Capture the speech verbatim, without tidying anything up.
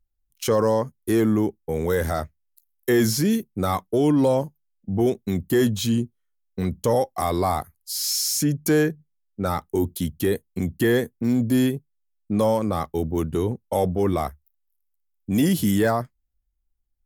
chọrọ ịlụ onwe ha. Ezi na ụlọ bụ nke ji ntọala site na okike nke ndị nọ n'obodo ọbụla. N'ihi ya,